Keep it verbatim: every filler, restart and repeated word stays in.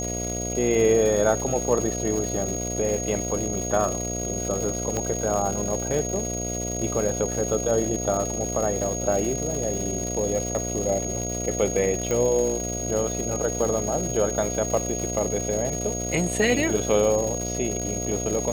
que era como por distribución de tiempo limitado. Entonces como que te daban un objeto y con ese objeto te habilitaba como para ir a otra isla y ahí podías capturarlo. Que pues de hecho, yo si no recuerdo mal, yo alcancé a participar de ese evento. ¿En serio? Incluso, sí, incluso lo